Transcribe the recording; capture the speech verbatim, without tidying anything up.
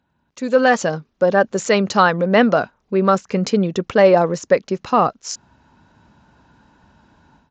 To the letter, but at the same time, remember, we must continue to play our respective parts.